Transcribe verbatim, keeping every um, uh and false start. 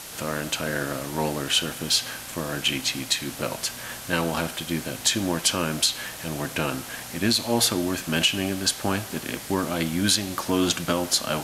with our entire uh, roller surface for our G T two belt. Now we'll have to do that two more times and we're done. It is also worth mentioning at this point that if were I using closed belts, I